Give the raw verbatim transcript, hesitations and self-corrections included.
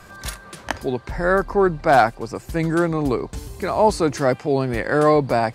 Pull the paracord back with a finger in the loop. You can also try pulling the arrow back